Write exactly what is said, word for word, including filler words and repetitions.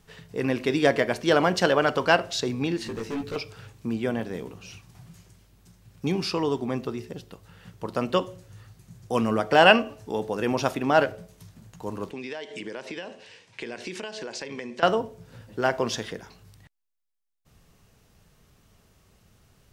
en el que diga que a Castilla-La Mancha le van a tocar seis mil setecientos millones de euros. Ni un solo documento dice esto. Por tanto, o nos lo aclaran o podremos afirmar con rotundidad y veracidad que las cifras se las ha inventado la consejera.